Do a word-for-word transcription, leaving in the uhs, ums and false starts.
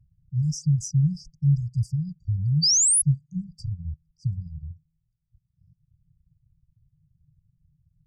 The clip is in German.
Lass uns nicht in die Gefahr kommen, verurteilt zu werden.